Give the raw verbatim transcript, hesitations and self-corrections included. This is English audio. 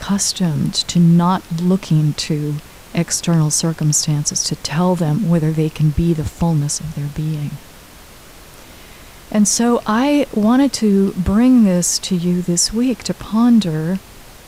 accustomed to not looking to external circumstances to tell them whether they can be the fullness of their being. And so I wanted to bring this to you this week to ponder